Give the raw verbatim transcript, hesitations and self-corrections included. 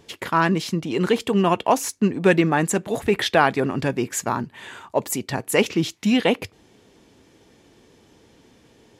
Die Kranichen, die in Richtung Nordosten über dem Mainzer Bruchwegstadion unterwegs waren. Ob sie tatsächlich direkt